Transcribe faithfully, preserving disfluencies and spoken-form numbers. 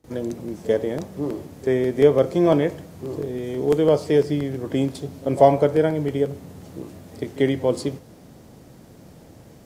कह रहे हैं तो they are working on it ਉਹਦੇ ਵਾਸਤੇ ਅਸੀਂ ਰੂਟੀਨ 'ਚ ਕਨਫਰਮ ਕਰਦੇ ਰਾਂਗੇ ਮੀਡੀਆ ਨੂੰ ਕਿ ਕਿਹੜੀ ਪਾਲਿਸੀ